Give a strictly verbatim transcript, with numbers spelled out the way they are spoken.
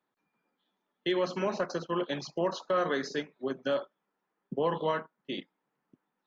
He was most successful in sports car racing with the Borgward team.